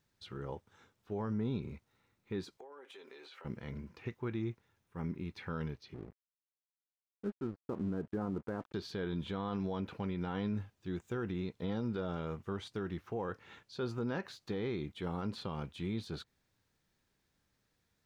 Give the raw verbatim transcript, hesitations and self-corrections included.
Israel for me. His origin is from antiquity, from eternity. This is something that John the Baptist said in John one twenty-nine through thirty, and uh, verse thirty-four. It says, "The next day John saw Jesus